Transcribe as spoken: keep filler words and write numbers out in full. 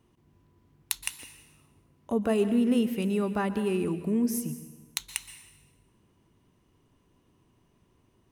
ọba ìlú Ilé-Ifẹ̀ ní ọba Adéyẹyè Ògúnwùsì.